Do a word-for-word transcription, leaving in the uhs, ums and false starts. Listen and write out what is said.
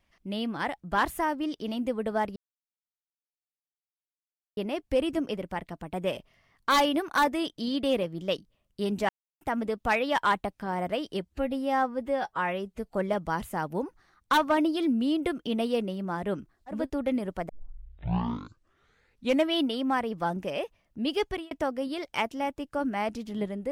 Neymar பார்சாவில் இணைந்து விடுவார் என பெரிதும் எதிர்பார்க்கப்பட்டது. ஆயினும் அது ஈடேறவில்லை என்றார். தமது பழைய ஆட்டக்காரரை எப்படியாவது அழைத்து கொள்ள பார்சாவும் அவ்வணியில் மீண்டும் இணைய நெய்மாரும் ஆர்வத்துடன் இருப்பதாக. எனவே நெய்மாரை வாங்க மிகப்பெரிய தொகையில் அத்லெட்டிகோ மேட்ரிடிலிருந்து